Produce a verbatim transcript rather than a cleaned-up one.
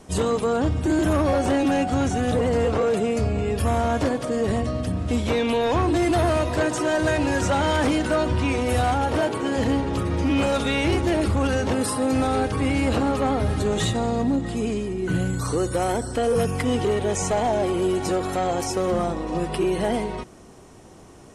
जो वक्त रोज में गुजरे वही इबादत है, ये मोमिनों का चलन जाहिदों की आदत है। नवीद खुल्द सुनाती हवा जो शाम की है, खुदा तलक ये रसाई जो खास व आम की है।